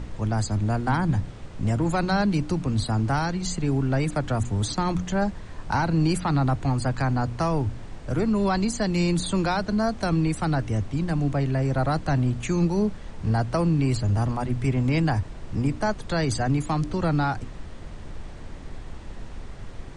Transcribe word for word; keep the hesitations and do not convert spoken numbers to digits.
voalazany lalàna niarovana ny tompony zandary sy ireo olona efatra voasambotra ary ny fananam-panjakana tao. Ireo no anisany nisongadina tamin'ny fanadihadiana momba ilay raratany Kongo nataon'ny zandarmariam-pirenena. Nitatitra izany famtorana